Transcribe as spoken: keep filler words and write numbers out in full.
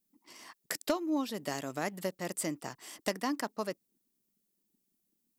Kto môže darovať dve percentá? Tak Danka, povedz.